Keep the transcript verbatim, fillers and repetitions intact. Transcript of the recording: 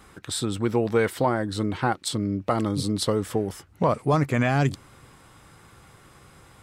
circuses with all their flags and hats and banners and so forth. Well, one can argue